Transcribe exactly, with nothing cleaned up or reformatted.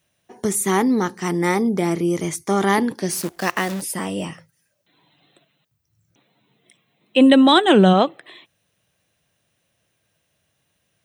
Pesan makanan dari restoran kesukaan saya. In the monologue,